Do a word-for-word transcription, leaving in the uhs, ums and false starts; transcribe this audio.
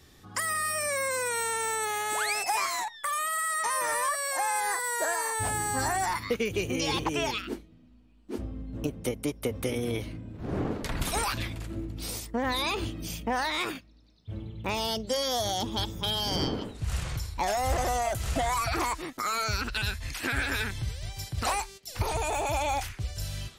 Itu, itu, itu.